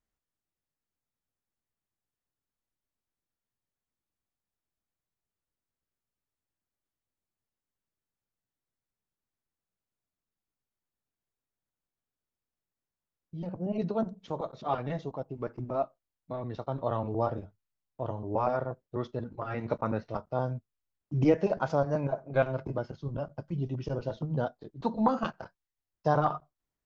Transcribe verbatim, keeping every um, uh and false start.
Iya, katanya gitu kan suka, soalnya suka tiba-tiba eh, misalkan orang luar ya, orang luar terus dan main ke Pantai Selatan, dia tuh asalnya nggak nggak ngerti bahasa Sunda tapi jadi bisa bahasa Sunda. Itu kumaha tah? Cara